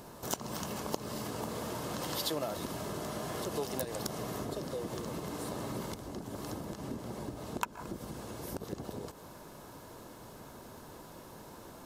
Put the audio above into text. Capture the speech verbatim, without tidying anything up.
貴重なアジ、ちょっと大きくなりました。ちょっと大きくなります。